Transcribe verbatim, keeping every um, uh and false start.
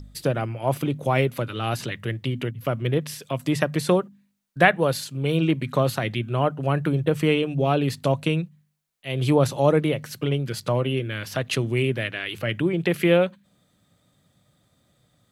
that I'm awfully quiet for the last like twenty, twenty-five minutes of this episode. That was mainly because I did not want to interfere him while he's talking. And he was already explaining the story in a, such a way that uh, if I do interfere,